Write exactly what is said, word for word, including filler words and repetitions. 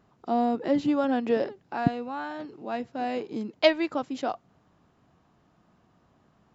um S G one hundred I want Wi-Fi in every coffee shop